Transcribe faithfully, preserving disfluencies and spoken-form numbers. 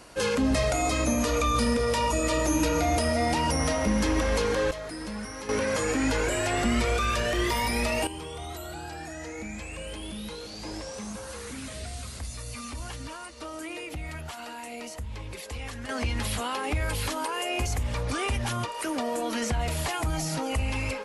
Fireflies lit up the world as I fell asleep.